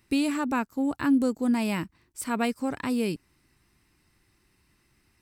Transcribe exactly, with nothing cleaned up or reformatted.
बे हाबाखौ आंबो गनाया, साबायखर आयै।